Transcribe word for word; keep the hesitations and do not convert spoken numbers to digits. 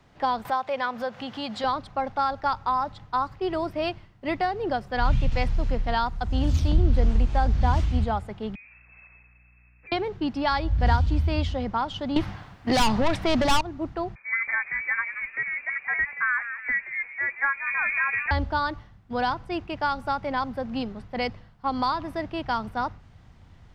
कागजात नामजदगी की जांच पड़ताल का आज आखिरी रोज है। रिटर्निंग अफसरान के फैसलों के खिलाफ अपील तीन जनवरी तक दायर की जा सकेगी। चेयरमैन पीटीआई कराची से शहबाज शरीफ, लाहौर से बिलावल भुट्टो, खान, मुराद सईद के कागजात नामजदगी मुस्तरद, हम्माद अजहर के कागजात